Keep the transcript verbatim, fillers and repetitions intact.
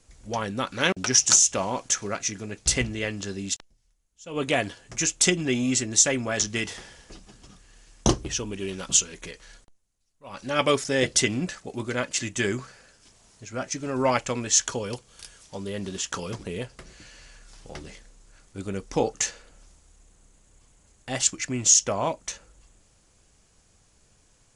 wind that now. Just to start, we're actually going to tin the ends of these. So again, just tin these in the same way as I did you saw me doing in that circuit. Right, now both they're tinned, what we're going to actually do is we're actually going to write on this coil, on the end of this coil here, or the, we're going to put S, which means start,